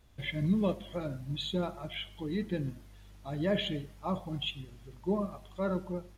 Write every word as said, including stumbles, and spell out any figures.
Шәанылап ҳәа Муса ашәҟәы иданы, аиашеи ахәанчеи еилдырго аԥҟарақәа